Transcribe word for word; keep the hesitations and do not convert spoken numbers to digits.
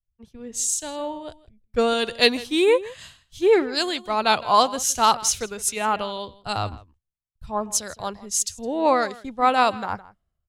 He was so good, and he he really brought out all the stops for the Seattle um, concert on his tour. He brought out Mac